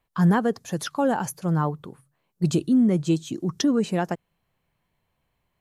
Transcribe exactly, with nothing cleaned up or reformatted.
a nawet przedszkole astronautów, gdzie inne dzieci uczyły się latać